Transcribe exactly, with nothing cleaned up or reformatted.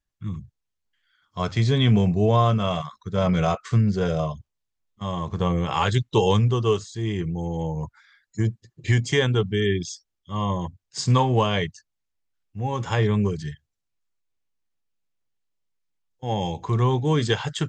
음. 아, 디즈니 뭐 모아나, 그다음에 라푼젤, 어, 그다음에 아직도 언더 더 씨, 뭐 뷰, 뷰티 앤 더 비스트, 어, 스노우 화이트, 뭐 다 이런 거지. 어, 그러고 이제 하츄